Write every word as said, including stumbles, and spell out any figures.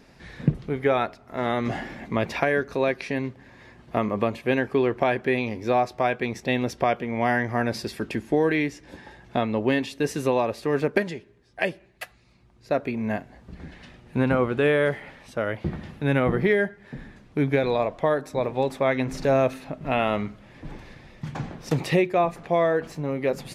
We've got um, my tire collection, um, a bunch of intercooler piping, exhaust piping, stainless piping, wiring harnesses for two forties, um, the winch. This is a lot of storage. Benji, hey, stop eating that. And then over there, sorry, and then over here, we've got a lot of parts, a lot of Volkswagen stuff, um, some takeoff parts, and then we've got some